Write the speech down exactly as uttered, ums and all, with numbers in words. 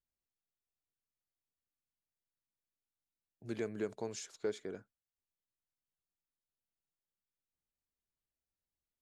Biliyorum biliyorum, konuştuk kaç kere.